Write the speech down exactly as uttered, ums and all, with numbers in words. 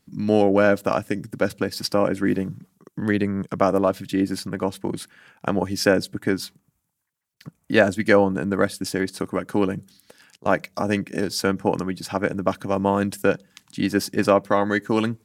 more aware of that, I think the best place to start is reading reading about the life of Jesus and the Gospels and what he says, because yeah, as we go on in the rest of the series to talk about calling, like I think it's so important that we just have it in the back of our mind that Jesus is our primary calling.